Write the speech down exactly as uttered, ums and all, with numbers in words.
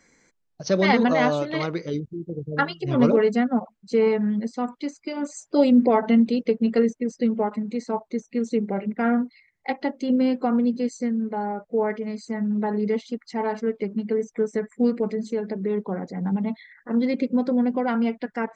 আচ্ছা হ্যাঁ, বন্ধু, মানে আহ আসলে তোমার এই বিষয়ে তো কথা আমি বললাম। কি হ্যাঁ, মনে বলো। করি জানো, যে সফট স্কিলস তো ইম্পর্টেন্টই, টেকনিক্যাল স্কিলস তো ইম্পর্টেন্টই, সফট স্কিলস ইম্পর্টেন্ট। কারণ একটা টিমে কমিউনিকেশন বা কোঅর্ডিনেশন বা লিডারশিপ ছাড়া আসলে টেকনিক্যাল স্কিলস এর ফুল পটেনশিয়ালটা বের করা যায় না। মানে আমি যদি ঠিকমতো মনে করো, আমি একটা কাজ